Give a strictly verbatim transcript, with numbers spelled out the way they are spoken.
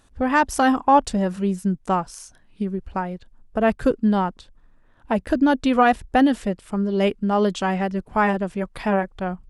"Perhaps I ought to have reasoned thus," he replied, "but I could not. I could not derive benefit from the late knowledge I had acquired of your character.